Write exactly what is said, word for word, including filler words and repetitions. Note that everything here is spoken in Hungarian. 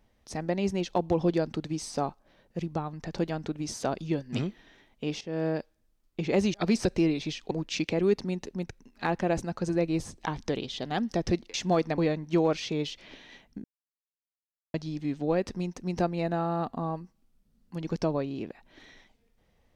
szembenézni, és abból hogyan tud vissza rebound, tehát hogyan tud visszajönni. Mm. És, és ez is, a visszatérés is úgy sikerült, mint, mint Alcaraznak az az egész áttörése, nem? Tehát, hogy és majdnem olyan gyors és nagyívű volt, mint, mint amilyen a, a mondjuk a tavalyi éve.